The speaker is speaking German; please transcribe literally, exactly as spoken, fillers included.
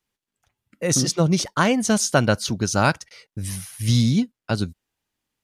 Es hm. ist noch nicht ein Satz dann dazu gesagt, wie, also